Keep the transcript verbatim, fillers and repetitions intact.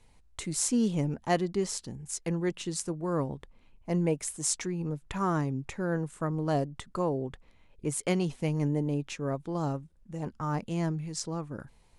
To see him at a distance enriches the world and makes the stream of time turn from lead to gold. Is anything in the nature of love, then I am his lover.